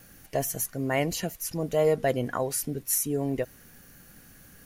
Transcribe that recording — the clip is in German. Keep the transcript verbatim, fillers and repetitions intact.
dass das Gemeinschaftsmodell bei den Außenbeziehungen der